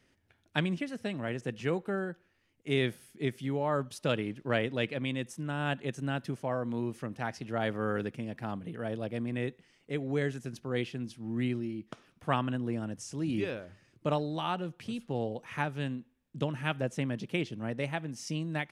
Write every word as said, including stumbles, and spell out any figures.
I mean, here's the thing, right? Is that Joker, if if you are studied, right? Like, I mean, it's not it's not too far removed from Taxi Driver or The King of Comedy, right? Like, I mean, it it wears its inspirations really prominently on its sleeve. Yeah. But a lot of people haven't don't have that same education, right? They haven't seen that